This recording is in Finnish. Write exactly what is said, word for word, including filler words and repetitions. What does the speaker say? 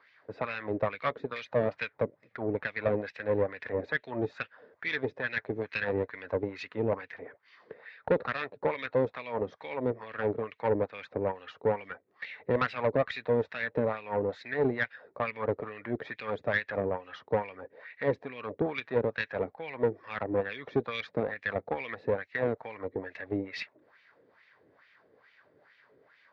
jossa lämmintä oli kaksitoista astetta, tuuli kävi lännestä neljä metriä sekunnissa, pilvistä ja näkyvyyttä neljäkymmentäviisi kilometriä. Kotkarankki kolmetoista, Lounas kolme, Orrengrund kolmetoista, Lounas kolme. Emäsalo kaksitoista, Etelä-Lounas neljä, Kalvoregrund yksitoista, Etelä-Lounas kolme. Eestiluodon tuulitiedot Etelä kolme, Harmeja yksitoista, Etelä kolme, Selkeä kolmekymmentäviisi.